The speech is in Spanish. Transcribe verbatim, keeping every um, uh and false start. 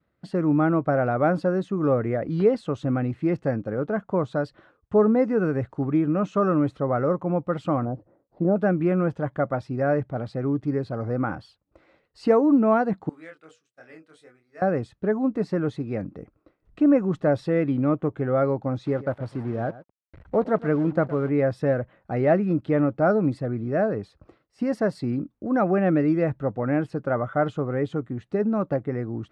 ser humano para alabanza de su gloria, y eso se manifiesta, entre otras cosas, por medio de descubrir no solo nuestro valor como personas, sino también nuestras capacidades para ser útiles a los demás. Si aún no ha descubierto sus talentos y habilidades, pregúntese lo siguiente: ¿qué me gusta hacer y noto que lo hago con cierta facilidad? Otra pregunta podría ser: ¿hay alguien que ha notado mis habilidades? Si es así, una buena medida es proponerse trabajar sobre eso que usted nota que le gusta